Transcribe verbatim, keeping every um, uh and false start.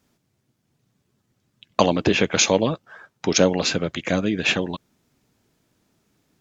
A la mateixa cassola poseu la ceba picada i deixeu-la.